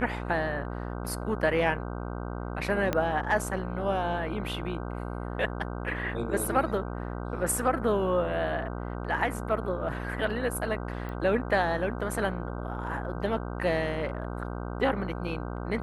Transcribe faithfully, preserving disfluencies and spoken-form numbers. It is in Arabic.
راح آه، سكوتر يعني، عشان يبقى اسهل ان هو يمشي بيه. حلو بس ده. برضه بس برضه آه، لا، عايز برضه خليني اسالك، لو انت لو انت مثلا قدامك آه، اختيار من اتنين، ان